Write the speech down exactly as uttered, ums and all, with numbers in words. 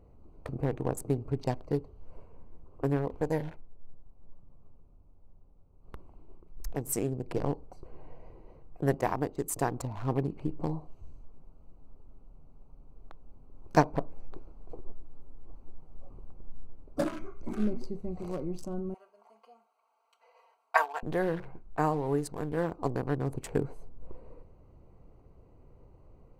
compared to what's being projected when they're over there. And seeing the guilt and the damage it's done to how many people. That part. It makes you think of what your son might have been thinking. I wonder, I'll always wonder, I'll never know the truth.